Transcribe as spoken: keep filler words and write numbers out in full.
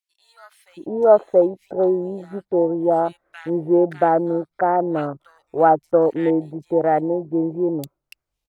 Iyo feiprei Vitoria nzue banu kana wato Mediterane genzino.